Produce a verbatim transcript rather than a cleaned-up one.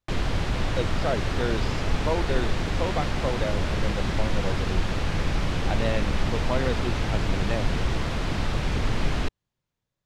Like, sorry, there's pro, there's pro back, pro down, and then there's final resolution. And then, but final resolution hasn't been announced.